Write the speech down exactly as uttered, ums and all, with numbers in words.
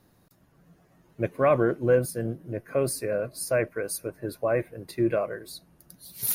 McRobert lives in Nicosia, Cyprus with his wife and two daughters.